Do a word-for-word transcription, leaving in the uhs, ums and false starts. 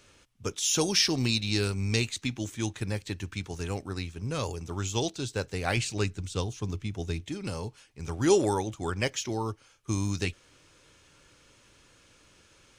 But social media makes people feel connected to people they don't really even know. And the result is that they isolate themselves from the people they do know in the real world who are next door, who they